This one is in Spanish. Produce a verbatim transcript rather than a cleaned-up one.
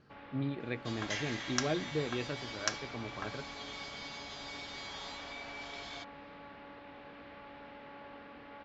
mi recomendación. Igual deberías asesorarte como con otras.